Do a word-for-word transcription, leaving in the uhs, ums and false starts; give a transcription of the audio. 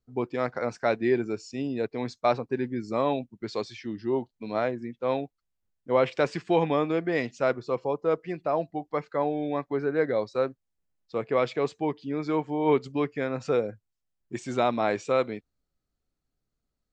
botei uma, umas cadeiras assim, já tem um espaço na televisão pro pessoal assistir o jogo e tudo mais. Então, eu acho que tá se formando o ambiente, sabe? Só falta pintar um pouco pra ficar uma coisa legal, sabe? Só que eu acho que aos pouquinhos eu vou desbloqueando essa, esses a mais, sabe?